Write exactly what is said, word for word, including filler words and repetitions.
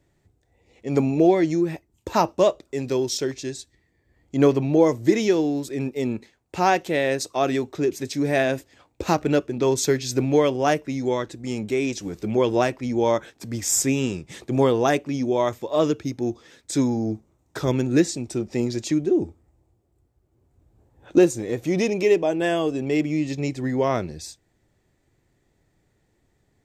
And the more you pop up in those searches, you know, the more videos and, and podcast audio clips that you have popping up in those searches, the more likely you are to be engaged with, the more likely you are to be seen, the more likely you are for other people to come and listen to the things that you do. Listen, if you didn't get it by now, then maybe you just need to rewind this.